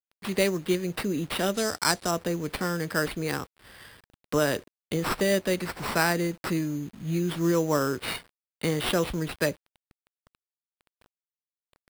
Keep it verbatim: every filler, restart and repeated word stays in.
they were giving to each other, I thought they would turn and curse me out. But instead, they just decided to use real words and show some respect.